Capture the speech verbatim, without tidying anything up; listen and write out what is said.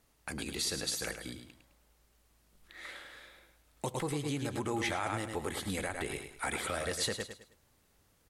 a nikdy se neztratí. Odpovědi nebudou žádné povrchní rady a rychlé recepty.